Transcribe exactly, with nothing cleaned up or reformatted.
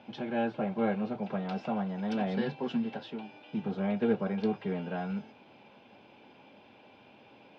Muchas gracias, Fabián, por habernos acompañado esta mañana en la M. Gracias por su invitación. Y pues obviamente prepárense porque vendrán